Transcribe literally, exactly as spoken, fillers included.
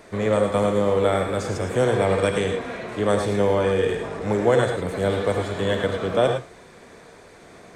Me iba notando la, las sensaciones, la verdad que iban siendo eh, muy buenas, pero al final los plazos se tenían que respetar.